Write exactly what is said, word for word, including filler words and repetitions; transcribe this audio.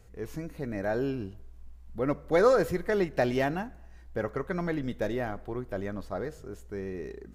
es en general, bueno, puedo decir que la italiana, pero creo que no me limitaría a puro italiano, ¿sabes? Este,